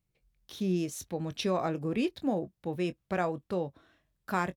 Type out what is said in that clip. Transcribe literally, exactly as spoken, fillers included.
ki s pomočjo algoritmov pove prav to, kar